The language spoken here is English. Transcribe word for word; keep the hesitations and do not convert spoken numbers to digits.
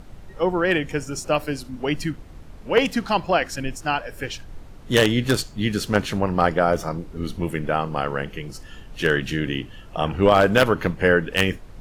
overrated because the stuff is way too, way too complex and it's not efficient. Yeah, you just you just mentioned one of my guys on who's moving down my rankings, Jerry Jeudy, um, who I had never compared any